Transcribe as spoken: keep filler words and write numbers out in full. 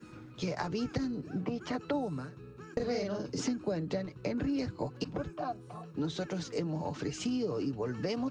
que habitan dicha toma terreno se encuentran en riesgo y por tanto nosotros hemos ofrecido y volvemos